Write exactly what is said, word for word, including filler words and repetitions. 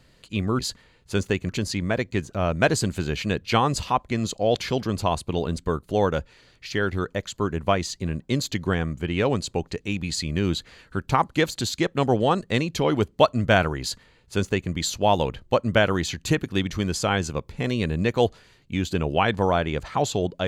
emerges since the emergency medic- uh, medicine physician at Johns Hopkins All Children's Hospital in Pittsburgh, Florida, shared her expert advice in an Instagram video and spoke to A B C News. Her top gifts to skip: number one, any toy with button batteries, since they can be swallowed. Button batteries are typically between the size of a penny and a nickel, used in a wide variety of household items.